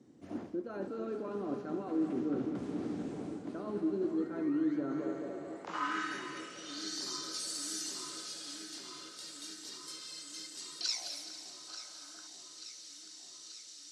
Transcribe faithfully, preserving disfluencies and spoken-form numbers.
那再来最后一关哦，强化无主盾。强化无主盾就直接开明日香。